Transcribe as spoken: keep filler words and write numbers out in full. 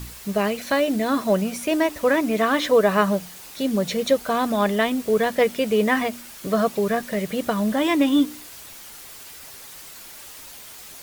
Wifi न होने से मैं थोड़ा निराश हो रहा हूँ कि मुझे जो काम ऑनलाइन पूरा करके देना है, वह पूरा कर भी पाऊँगा या नहीं।